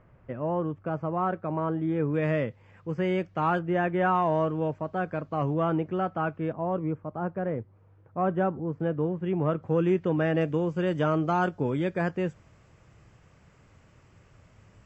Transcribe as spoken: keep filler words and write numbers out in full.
और उसका सवार कमान लिए हुए है। उसे एक ताज दिया गया और वो फतह करता हुआ निकला ताकि और भी फतह करे। और जब उसने दूसरी मुहर खोली तो मैंने दूसरे जानदार को ये कहते